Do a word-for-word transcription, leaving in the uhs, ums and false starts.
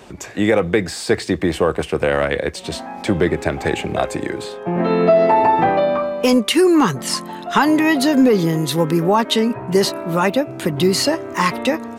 You got a big sixty piece orchestra there. I, it's just too big a temptation not to use. In two months, hundreds of millions will be watching this writer, producer, actor,